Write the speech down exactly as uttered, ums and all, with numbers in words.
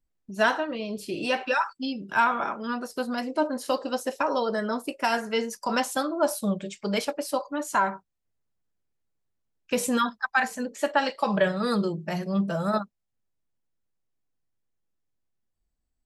Exatamente. E a pior, e a- uma das coisas mais importantes foi o que você falou, né? Não ficar, às vezes, começando o assunto. Tipo, deixa a pessoa começar. Porque senão fica parecendo que você tá ali cobrando, perguntando.